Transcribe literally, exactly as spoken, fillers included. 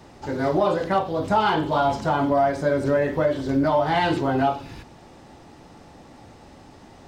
And there was a couple of times last time where I said, is there any questions, and no hands went up.